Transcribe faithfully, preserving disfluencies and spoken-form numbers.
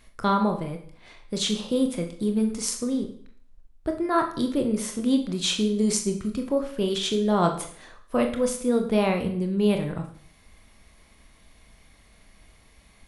come of it that she hated even to sleep. But not even in sleep did she lose the beautiful face she loved, for it was still there in the mirror of